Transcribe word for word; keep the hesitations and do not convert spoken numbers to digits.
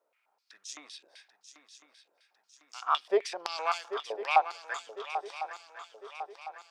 to Jesus. To Jesus. I'm fixing my life with the rock.